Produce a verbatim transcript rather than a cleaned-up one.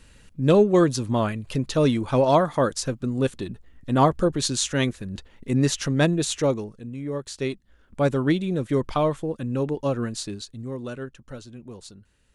No words of mine can tell you how our hearts have been lifted and our purposes strengthened in this tremendous struggle in New York State by the reading of your powerful and noble utterances in your letter to President Wilson.